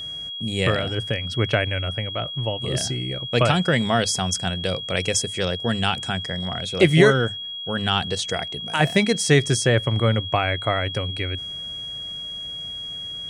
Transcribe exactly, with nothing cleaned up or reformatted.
yeah. for other things, which I know nothing about Volvo's yeah. C E O. Like but, conquering Mars sounds kind of dope, but I guess if you're like, we're not conquering Mars, you're like, if you're, we're we're not distracted by I that. I think it's safe to say if I'm going to buy a car, I don't give it.